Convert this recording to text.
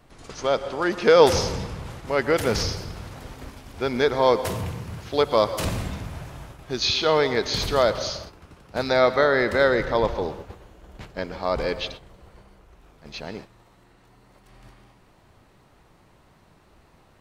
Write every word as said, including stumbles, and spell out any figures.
What's that? Three kills. My goodness. The Nidhogg Flipper is showing its stripes, and they are very, very colorful and hard-edged and shiny.